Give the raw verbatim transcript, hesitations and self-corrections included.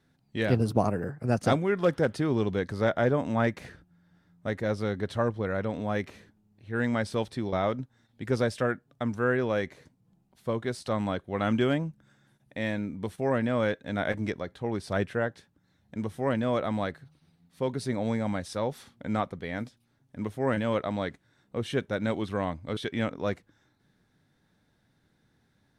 yeah. in his monitor, and that's I'm it. weird like that too a little bit because I, I don't like like as a guitar player I don't like hearing myself too loud because I start I'm very like focused on like what I'm doing, and before I know it, and I, I can get like totally sidetracked, and before I know it, I'm like focusing only on myself and not the band, and before I know it, I'm like, oh shit, that note was wrong. Oh shit, you know, like